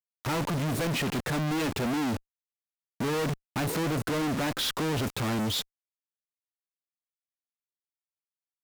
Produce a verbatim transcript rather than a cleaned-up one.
How could you venture to come near to me? Lord, I thought of going back scores of times,